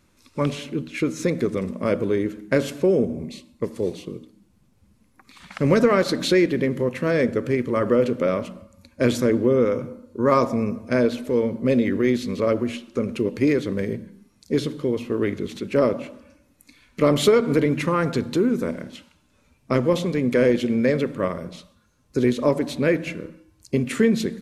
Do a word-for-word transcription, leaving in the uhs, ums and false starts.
One should think of them, I believe, as forms of falsehood. And whether I succeeded in portraying the people I wrote about as they were, rather than as for many reasons I wished them to appear to me, is of course for readers to judge. But I'm certain that in trying to do that, I wasn't engaged in an enterprise that is of its nature intrinsically